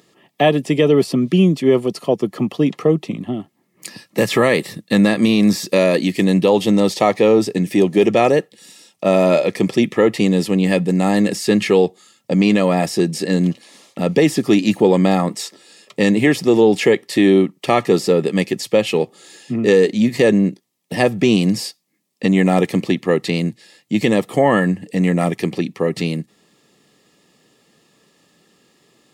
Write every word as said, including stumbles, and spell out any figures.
added together with some beans, you have what's called the complete protein, huh? That's right. And that means uh, you can indulge in those tacos and feel good about it. Uh, a complete protein is when you have the nine essential amino acids in uh, basically equal amounts. And here's the little trick to tacos, though, that make it special. Mm-hmm. Uh, you can have beans, and you're not a complete protein. You can have corn, and you're not a complete protein.